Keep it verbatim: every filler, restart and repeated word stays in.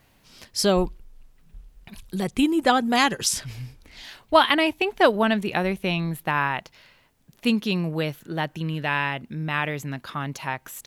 So Latinidad matters. Well, and I think that one of the other things that thinking with Latinidad matters in the context